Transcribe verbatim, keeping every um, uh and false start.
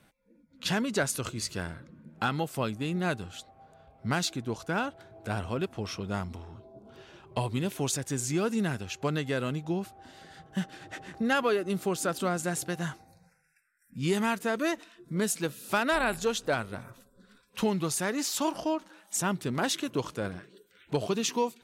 کمی جست و خیز کرد، اما فایده‌ای نداشت. مشک دختر در حال پر شدن بود. آبینه فرصت زیادی نداشت. با نگرانی گفت نباید این فرصت رو از دست بدم. یه مرتبه مثل فنر از جاش در رفت. تند و سری سر خورد سمت مشک دخترک. با خودش گفت